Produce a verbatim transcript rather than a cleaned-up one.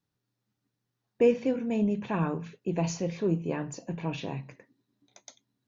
Beth yw'r meini prawf i fesur llwyddiant y prosiect?